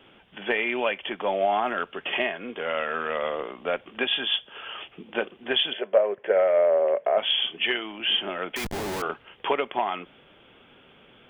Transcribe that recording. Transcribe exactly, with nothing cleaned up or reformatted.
they like to go on or pretend or uh, that this is that this is about uh, us Jews or the people who were put upon